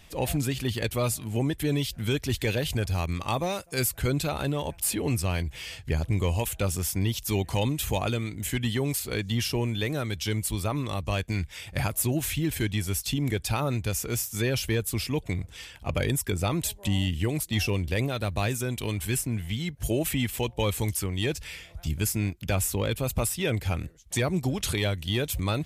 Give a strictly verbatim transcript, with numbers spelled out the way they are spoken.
Offensichtlich etwas, womit wir nicht wirklich gerechnet haben, aber es könnte eine Option sein. Wir hatten gehofft, dass es nicht so kommt, vor allem für die Jungs, die schon länger mit Jim zusammenarbeiten. Er hat so viel für dieses Team getan, das ist sehr schwer zu schlucken. Aber insgesamt, die Jungs, die schon länger dabei sind und wissen, wie Profi-Football funktioniert, die wissen, dass so etwas passieren kann. Sie haben gut reagiert, man